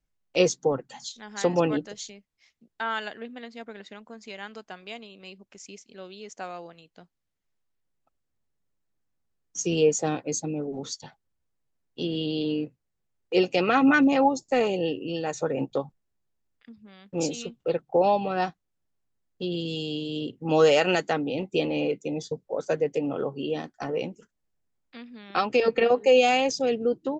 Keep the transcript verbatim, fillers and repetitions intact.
Sportage. Ajá, Son Sportage, bonitos. sí. Ah, la- Luis me lo enseñó porque lo estuvieron considerando también y me dijo que sí, sí lo vi, estaba bonito. Sí, esa, esa me gusta. Y el que más, más me gusta es el- la Sorento. Ujú, Es sí, súper cómoda y moderna también. Tiene, tiene sus cosas de tecnología adentro. ujú, Aunque yo creo que ya eso, el Bluetooth,